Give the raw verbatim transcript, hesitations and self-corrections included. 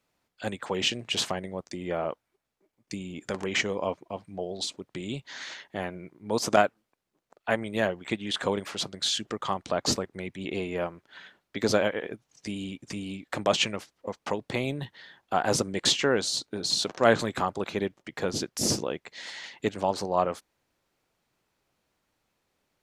an equation, just finding what the uh, the the ratio of, of moles would be. And most of that, I mean, yeah, we could use coding for something super complex, like maybe a um, because I, the the combustion of, of propane uh, as a mixture is, is surprisingly complicated, because it's like it involves a lot of